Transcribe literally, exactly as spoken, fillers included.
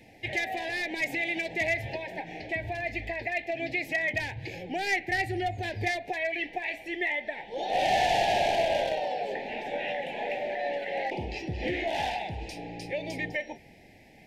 Quer falar, mas ele não tem resposta. Quer falar de cagar, então não deserda. Mãe, traz o meu papel pra eu limpar esse merda. Eu não me perco.